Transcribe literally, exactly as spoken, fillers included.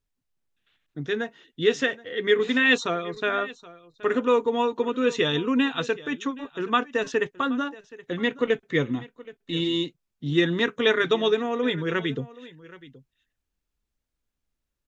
¿Entiendes? Y ese, eh, mi rutina es esa, o sea, por ejemplo, como, como tú decías, el lunes hacer pecho, el martes hacer espalda, el miércoles pierna. Y, y el miércoles retomo de nuevo lo mismo y repito.